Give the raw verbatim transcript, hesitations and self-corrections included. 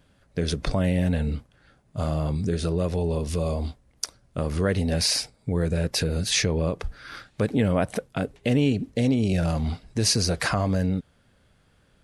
there's a plan and um, there's a level of um, of readiness where that uh, show up. But, you know, I th- I, any, any um, this is a common